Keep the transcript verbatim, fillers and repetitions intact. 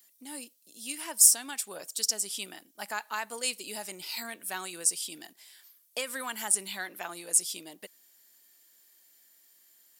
No, you have so much worth just as a human. Like, I, I believe that you have inherent value as a human. Everyone has inherent value as a human, but